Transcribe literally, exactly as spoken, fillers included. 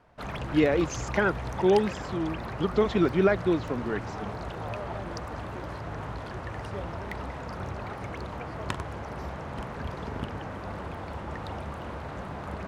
Yeah, it's kind of close to. Look, don't you? Do you like those from Gregson?